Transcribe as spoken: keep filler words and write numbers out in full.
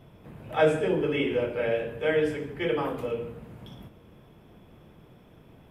I still believe that uh, there is a good amount of